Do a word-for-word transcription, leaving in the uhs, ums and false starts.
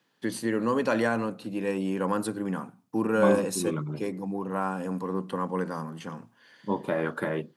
Dovessi dire un nome italiano, ti direi Romanzo Criminale, pur Romanzo essendo Criminale. che Gomorra è un prodotto napoletano, diciamo. Ok, ok.